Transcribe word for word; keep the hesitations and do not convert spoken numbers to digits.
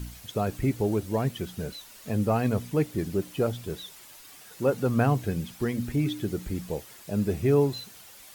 thy people with righteousness, and thine afflicted with justice. Let the mountains bring peace to the people, and the hills